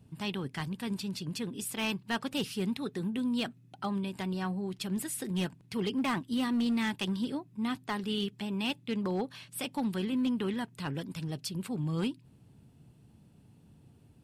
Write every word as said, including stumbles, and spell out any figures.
thay đổi cán cân trên chính trường Israel và có thể khiến Thủ tướng đương nhiệm ông Netanyahu chấm dứt sự nghiệp. Thủ lĩnh đảng Yamina cánh hữu Naftali Bennett tuyên bố sẽ cùng với Liên minh đối lập thảo luận thành lập chính phủ mới.